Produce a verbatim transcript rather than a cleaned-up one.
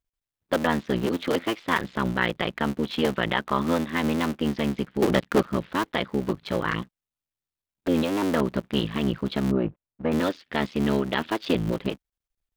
Tập đoàn sở hữu chuỗi khách sạn Sòng Bài tại Campuchia và đã có hơn hai mươi năm kinh doanh dịch vụ đặt cược hợp pháp tại khu vực châu Á. Từ những năm đầu thập kỷ hai nghìn không trăm mười, Venus Casino đã phát triển một hệ